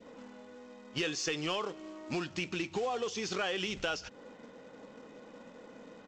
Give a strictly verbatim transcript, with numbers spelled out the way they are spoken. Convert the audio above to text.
Y el Señor multiplicó a los israelitas